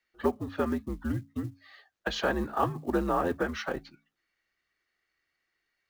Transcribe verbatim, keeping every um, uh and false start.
glockenförmigen Blüten erscheinen am oder nahe beim Scheitel.